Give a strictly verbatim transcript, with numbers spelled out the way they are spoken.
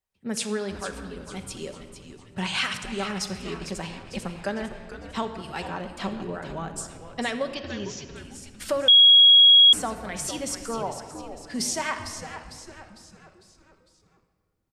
And that's really hard for me to admit to you. But I have to be honest with you because I, if I'm gonna help you, I gotta tell you where I was. And I look at these photos of myself and I see this girl who sat